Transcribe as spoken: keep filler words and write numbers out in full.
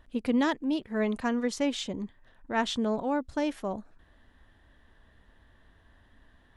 He could not meet her in conversation, rational or playful.